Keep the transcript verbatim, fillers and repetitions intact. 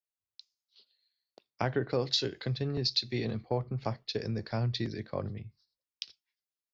Agriculture continues to be an important factor in the county's economy.